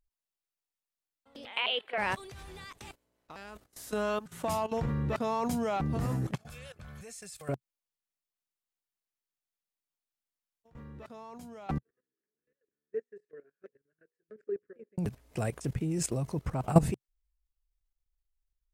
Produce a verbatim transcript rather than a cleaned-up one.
Acre. Some follow back on rap. This is for This is for a monthly like to appease local pro.